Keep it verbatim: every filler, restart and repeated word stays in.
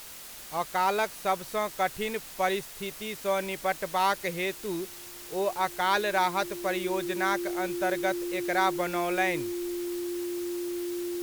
अकालक सबसँ कठिन परिस्थितिसँ निपटबाक हेतु ओ अकाल राहत परियोजनाक अन्तर्गत एकरा बनओलनि।